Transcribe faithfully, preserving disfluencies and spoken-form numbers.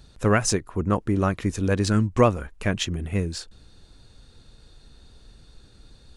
Thoracic would not be likely to let his own brother catch him in his.